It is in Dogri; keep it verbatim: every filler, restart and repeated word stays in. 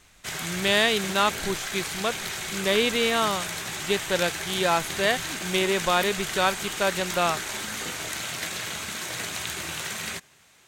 में इन्ना खुशकिस्मत नेईं रेहा आं जे तरक्की आस्तै मेरे बारै विचार कीता जंदा।